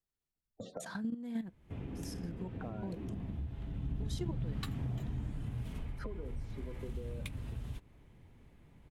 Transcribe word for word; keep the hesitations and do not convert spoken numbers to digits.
さんねん、すごく、はい、お仕事ですか？そうです、仕事で。